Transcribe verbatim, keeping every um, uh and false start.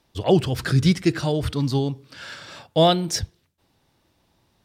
so Auto auf Kredit gekauft und so. Und